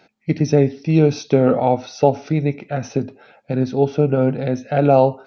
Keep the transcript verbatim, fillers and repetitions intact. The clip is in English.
It is a thioester of sulfenic acid and is also known as allyl